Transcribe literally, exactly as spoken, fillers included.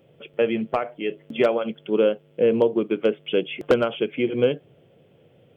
pewien pakiet działań, które mogłyby wesprzeć te nasze firmy.